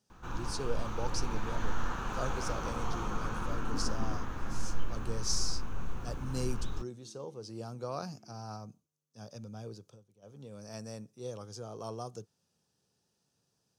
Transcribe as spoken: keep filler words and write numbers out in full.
Did sort of unboxing and be able to focus that energy and, and focus, uh, I guess, that need to prove yourself as a young guy. Um, you know, M M A was a perfect avenue. And, and then, yeah, like I said, I, I love the